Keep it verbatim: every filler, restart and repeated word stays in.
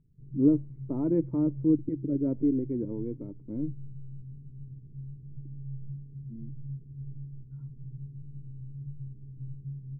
मतलब सारे fast food की प्रजाति लेके जाओगे साथ में।